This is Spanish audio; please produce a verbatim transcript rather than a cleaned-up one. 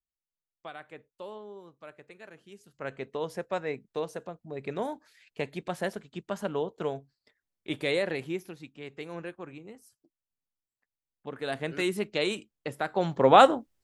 para que todo, para que tenga registros, para que todos sepa de, todos sepan como de que no, que aquí pasa eso, que aquí pasa lo otro, y que haya registros y que tenga un récord Guinness, porque la gente dice que ahí está comprobado